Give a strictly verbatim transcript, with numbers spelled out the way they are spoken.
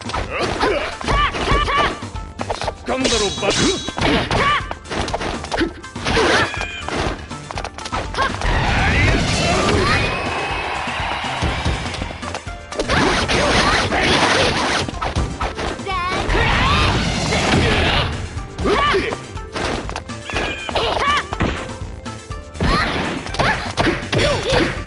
스칸다로 바크.